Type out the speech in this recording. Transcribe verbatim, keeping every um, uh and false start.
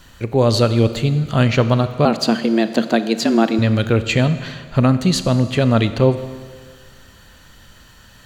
երկու հազար յոթին այն ժամանակվա Արցախի մեր թղթակիցը Մարինե Մկրտչյան Հրանտի սպանության առիթով